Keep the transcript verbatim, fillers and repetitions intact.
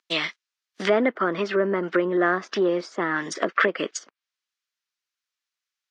Then upon his remembering last year's sounds of crickets,